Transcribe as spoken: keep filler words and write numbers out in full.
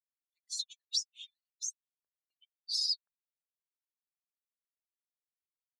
textures, shapes, images.